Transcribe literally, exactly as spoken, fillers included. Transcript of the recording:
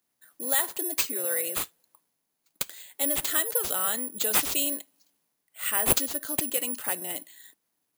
left in the Tuileries. And as time goes on, Josephine has difficulty getting pregnant,